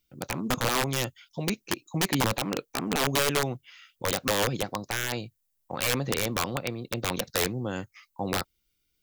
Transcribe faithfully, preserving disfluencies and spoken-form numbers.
mà tắm rất là lâu nha, không biết không biết cái gì mà tắm tắm lâu ghê luôn. Rồi giặt đồ thì giặt bằng tay, còn em thì em bận quá, em em toàn giặt tiệm mà, còn giặt